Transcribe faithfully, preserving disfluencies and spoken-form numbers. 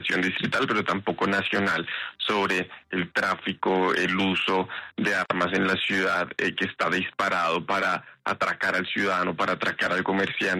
distrital, pero tampoco nacional, sobre el tráfico, el uso de armas en la ciudad eh, que está disparado para atracar al ciudadano, para atracar al comerciante.